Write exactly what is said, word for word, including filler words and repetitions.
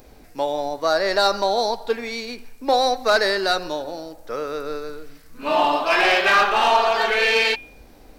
Mon valet la monte, lui, mon valet la monte. Mon valet la monte, lui.